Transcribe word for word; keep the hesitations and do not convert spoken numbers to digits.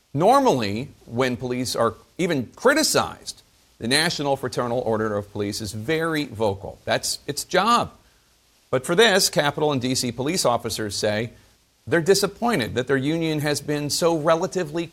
Normally, when police are even criticized, the National Fraternal Order of Police is very vocal. That's its job. But for this, Capitol and D C police officers say they're disappointed that their union has been so relatively